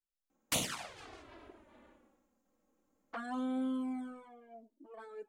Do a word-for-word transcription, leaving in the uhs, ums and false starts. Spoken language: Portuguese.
Não, eu